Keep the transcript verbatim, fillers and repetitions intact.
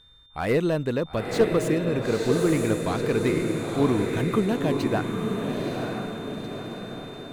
அயர்லாந்துல பச்சை பசேல்னு இருக்கிற புல்வெளிங்கள பார்க்கறதே ஒரு கண்கொள்ளா காட்சி தான்.